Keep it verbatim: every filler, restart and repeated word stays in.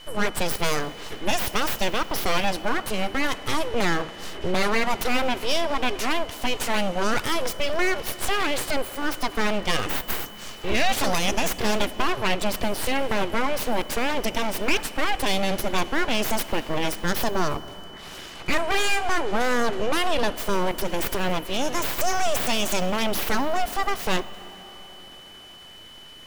Wattersville. This festive episode is brought to you by Eggnog. No other time of year would a drink featuring raw eggs be loved, cherished, and fostered on guests. Usually, this kind of beverage is consumed by those who are trying to get as much protein into their bodies as quickly as possible. Around the world, many look forward to this time of year, the silly season, named solely for the fact